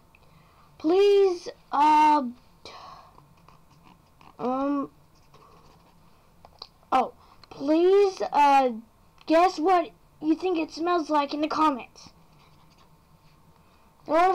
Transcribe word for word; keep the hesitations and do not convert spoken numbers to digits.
Please, uh, um, oh, please, uh, guess what you think it smells like in the comments.